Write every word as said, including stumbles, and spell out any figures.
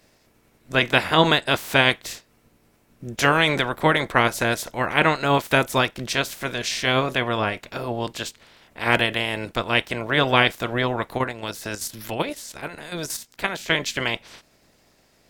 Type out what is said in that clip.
like the helmet effect during the recording process, or I don't know if that's like just for the show. They were like, oh, we'll just add it in, but like in real life, the real recording was his voice. I don't know. It was kind of strange to me.